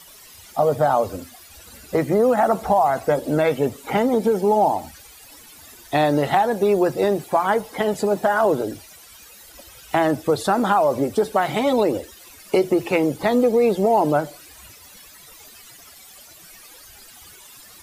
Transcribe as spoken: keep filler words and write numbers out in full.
of a thousand. If you had a part that measured ten inches long, and it had to be within five-tenths of a thousand, and for somehow, if you just by handling it, it became ten degrees warmer,